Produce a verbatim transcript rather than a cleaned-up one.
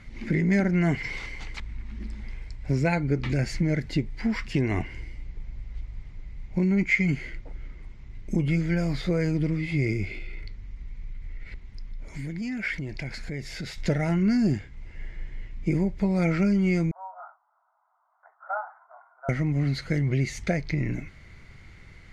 Примерно за год до смерти Пушкина он очень удивлял своих друзей. Внешне, так сказать, со стороны его положение было прекрасным, даже, можно сказать, блистательным.